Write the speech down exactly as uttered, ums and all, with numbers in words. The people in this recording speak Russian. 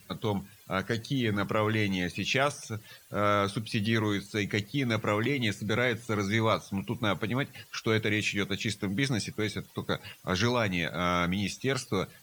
о том, какие направления сейчас э, субсидируются и какие направления собираются развиваться. Но тут надо понимать, что это речь идет о чистом бизнесе, то есть это только желание э, министерства